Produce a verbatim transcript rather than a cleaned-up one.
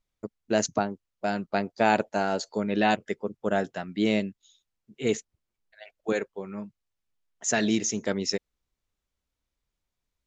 las pan- pan- pancartas, con el arte corporal también, es el cuerpo, ¿no? Salir sin camiseta.